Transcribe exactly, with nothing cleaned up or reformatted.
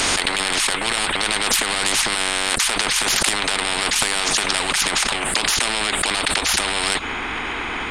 gminy Zagóra. Wynegocjowaliśmy przede wszystkim darmowe przejazdy dla uczniów szkół podstawowych, ponadpodstawowych.